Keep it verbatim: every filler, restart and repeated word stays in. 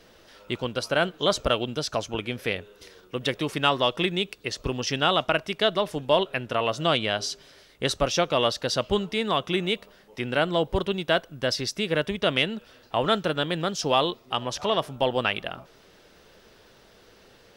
i contestaran les preguntes que els vulguin fer. L'objectiu final del clínic és promocionar la pràctica del futbol entre les noies. És per això que les que s'apuntin al clínic tindran l'oportunitat d'assistir gratuïtament a un entrenament mensual amb l'Escola de Futbol Bonaire.